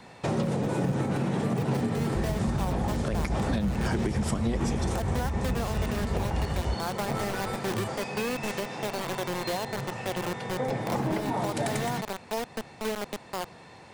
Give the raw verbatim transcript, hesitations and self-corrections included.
And hope we can find the exit.